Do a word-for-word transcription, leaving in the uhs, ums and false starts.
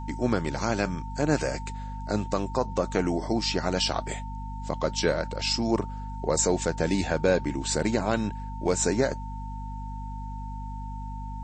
لأمم العالم آنذاك أن تنقض كالوحوش على شعبه، فقد جاءت أشور وسوف تليها بابل سريعا وسيأتي